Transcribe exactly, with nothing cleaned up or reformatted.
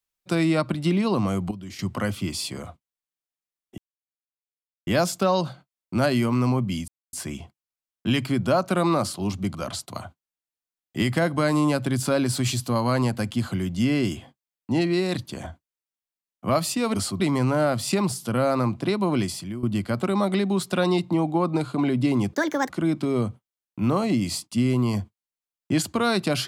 Это и определило мою будущую профессию. Я стал наемным убийцей, ликвидатором на службе государства. И как бы они ни отрицали существование таких людей, не верьте. Во все времена всем странам требовались люди, которые могли бы устранить неугодных им людей не только в открытую, но и из тени, исправить ошибки.